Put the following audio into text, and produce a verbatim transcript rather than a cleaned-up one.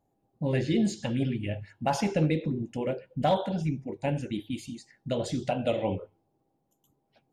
La gens Camília va ser també promotora d'altres importants edificis de la ciutat de Roma.